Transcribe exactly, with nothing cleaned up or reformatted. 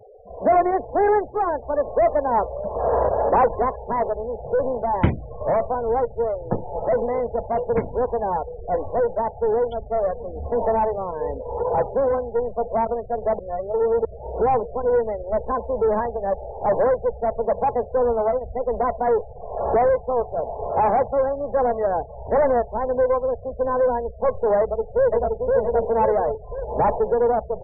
There it is, clear in front, but it's broken up. Right, Jack Taggart, and he's skating back. Off on right wing. Big man's the puck that is broken up and played back to Raymond Barrett in the Cincinnati line. A two one game for Providence and Governor. twelve twenty remaining. Lecomte behind the net. Avoids it up, but the puck is still in the way. It's taken back by Gary Colson. Ahead for Amy Villamere. Villamere trying to move over the Cincinnati line. It's poked away, but it's clear that it's the Cincinnati ice. Not to get it up. The